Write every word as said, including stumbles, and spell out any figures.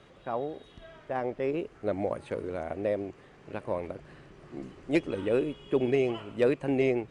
Khấu trang trí là mọi sự là anh em rất hoàn tất, nhất là giới trung niên, giới thanh niên